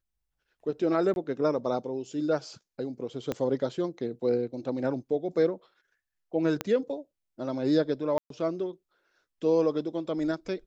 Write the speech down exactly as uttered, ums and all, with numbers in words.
cuestionarle porque, claro, para producirlas hay un proceso de fabricación que puede contaminar un poco, pero con el tiempo, a la medida que tú la vas usando, todo lo que tú contaminaste